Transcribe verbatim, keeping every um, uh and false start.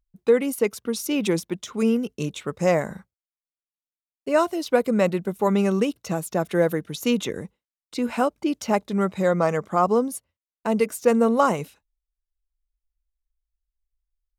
thirty-six procedures between each repair. The authors recommended performing a leak test after every procedure to help detect and repair minor problems and extend the life